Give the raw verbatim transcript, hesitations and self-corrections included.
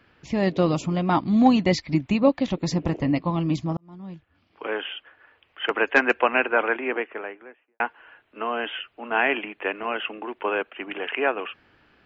de todos, un lema muy descriptivo. ¿Qué es lo que se pretende con el mismo, don Manuel? Pues se pretende poner de relieve que la Iglesia no es una élite, no es un grupo de privilegiados,